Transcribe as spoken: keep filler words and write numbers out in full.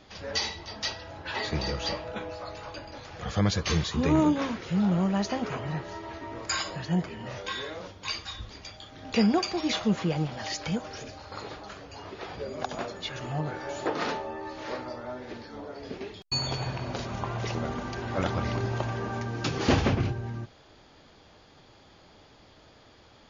Sí, ja ho sé. Però fa massa temps, Cinta. No, no, no, l'has d'entendre. L'has d'entendre. Que no puguis confiar ni en els teus. Això és molt gros. Hola, Jorge.